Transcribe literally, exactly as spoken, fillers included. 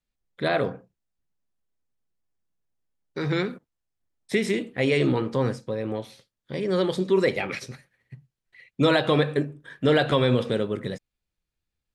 Claro. Ujú. Sí, sí, ahí hay montones, podemos. Ahí nos damos un tour de llamas. No la come, no la comemos, pero porque la